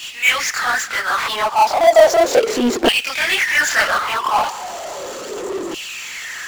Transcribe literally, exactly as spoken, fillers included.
Feels constant of your course, and it also succeeds, but it totally feels like a new course.